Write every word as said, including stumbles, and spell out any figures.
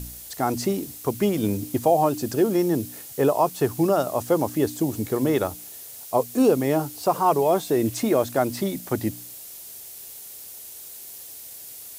garanti på bilen i forhold til drivlinjen, eller op til et hundrede og femogfirs tusind kilometer. Og ydermere, så har du også en ti års garanti på dit